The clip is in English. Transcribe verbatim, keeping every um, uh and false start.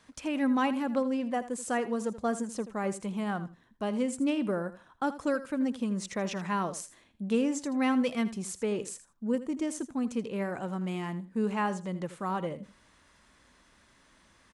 Tater might have believed that the sight was a pleasant surprise to him, but his neighbor, a clerk from the king's treasure house, gazed around the empty space with the disappointed air of a man who has been defrauded.